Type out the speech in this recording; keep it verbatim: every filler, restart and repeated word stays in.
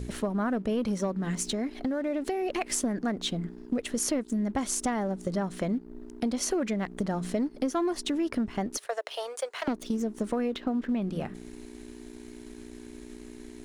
Fomar obeyed his old master and ordered a very excellent luncheon, which was served in the best style of the Dolphin, and a sojourn at the Dolphin is almost a recompense for the pains and penalties of the voyage home from India.